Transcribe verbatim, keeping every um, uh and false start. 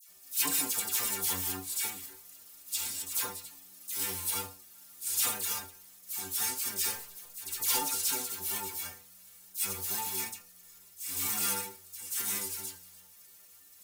Looking for the coming of our Lord Savior, Jesus Christ, the living well, the Son of God, who was raised from the dead and took all the sins of the world away. Now the world will eat, the Illuminati, the Freemasons,